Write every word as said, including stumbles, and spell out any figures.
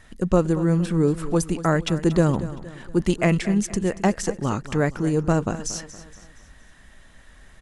Above the room's roof was the arch of the dome, with the entrance to the exit lock directly above us.